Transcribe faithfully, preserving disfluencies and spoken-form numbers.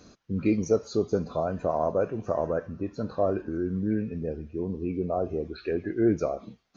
Im Gegensatz zur zentralen Verarbeitung verarbeiten dezentrale Ölmühlen in der Region regional hergestellte Ölsaaten.